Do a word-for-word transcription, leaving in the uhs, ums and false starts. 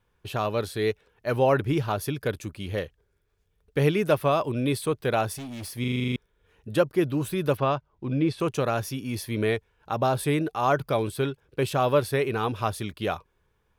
पेशावर से अवार्ड भी हासिल कर चुकी है। पहली दफ़ा उन्नीस सौ तिरासी ईस्वी जबकि दूसरी दफ़ा उन्नीस सौ चौरासी ईस्वी में अब्बासिन आर्ट काउंसिल पेशावर से इनाम हासिल किया।